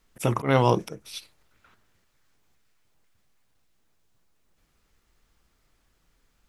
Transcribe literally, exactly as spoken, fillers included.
alcune volte.